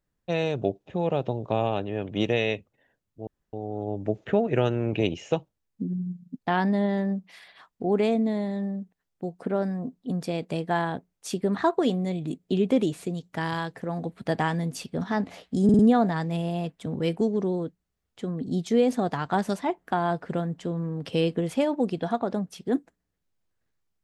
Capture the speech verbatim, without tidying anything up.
의 목표라던가 아니면 미래 뭐, 뭐 목표 이런 게 있어? 음, 나는 올해는 뭐 그런 이제 내가 지금 하고 있는 일- 일들이 있으니까 그런 것보다 나는 지금 한 이 년 안에 좀 외국으로 좀 이주해서 나가서 살까 그런 좀 계획을 세워보기도 하거든, 지금.